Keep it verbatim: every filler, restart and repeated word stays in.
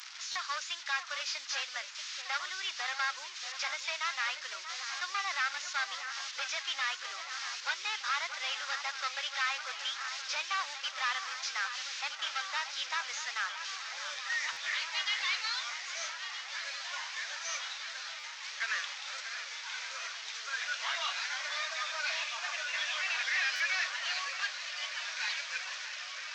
Housing corporation chairman Davuluri Dorababu, Janasena నాయకులు Tummala Ramaswamy, BJP నాయకులు వందే భారత్ రైలు వద్ద కొబ్బరికాయ కొట్టి జెండా ఊపి ప్రారంభించిన ఎంపీ వంగ గీతా విశ్వనాథ్.